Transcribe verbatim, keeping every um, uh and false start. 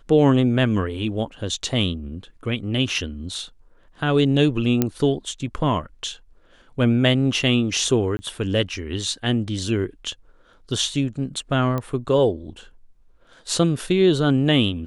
borne in memory what has tamed great nations, how ennobling thoughts depart, when men change swords for ledgers and desert the student's bower for gold. Some fears unnamed